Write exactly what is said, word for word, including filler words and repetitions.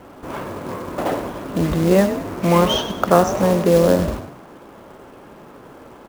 две маши красное белое